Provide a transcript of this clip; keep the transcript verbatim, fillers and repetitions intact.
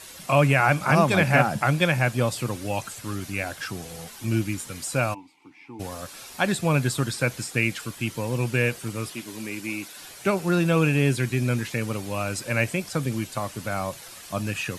Oh yeah, I'm, I'm oh gonna have God. I'm gonna have y'all sort of walk through the actual movies themselves for sure. I just wanted to sort of set the stage for people a little bit, for those people who maybe don't really know what it is or didn't understand what it was. And I think something we've talked about on this show